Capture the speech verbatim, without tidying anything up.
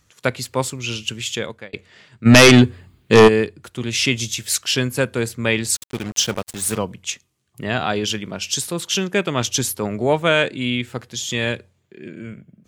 w taki sposób, że rzeczywiście okej, okay, mail, y, który siedzi ci w skrzynce, to jest mail, z którym trzeba coś zrobić. Nie? A jeżeli masz czystą skrzynkę, to masz czystą głowę i faktycznie y,